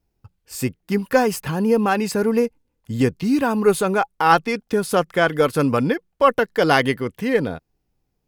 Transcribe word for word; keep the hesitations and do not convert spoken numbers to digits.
सिक्किमका स्थानीय मानिसहरूले यति राम्रोसँग आतिथ्य सत्कार गर्छन् भन्ने पटक्क लागेको थिएन।